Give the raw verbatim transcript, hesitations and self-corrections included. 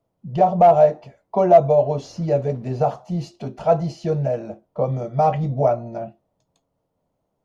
Garbarek collabore aussi avec des artistes traditionnels comme Marie Boine.